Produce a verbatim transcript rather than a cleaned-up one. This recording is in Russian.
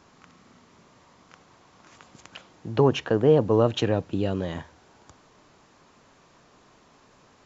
дочь когда я была вчера пьяная